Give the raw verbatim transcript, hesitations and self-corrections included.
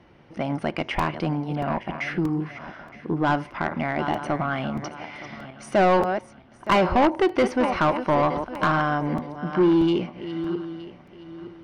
things like attracting, you know, a true love partner that's aligned. So I hope that this was helpful. Um, we